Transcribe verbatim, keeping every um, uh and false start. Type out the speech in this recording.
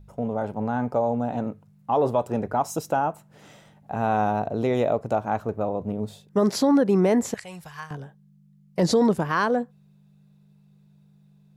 gronden waar ze vandaan komen en alles wat er in de kasten staat, uh, leer je elke dag eigenlijk wel wat nieuws. Want zonder die mensen geen verhalen. En zonder verhalen